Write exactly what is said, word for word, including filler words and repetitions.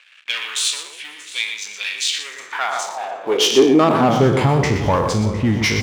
There were so few things in the history of the past which did not have their counterparts in the future.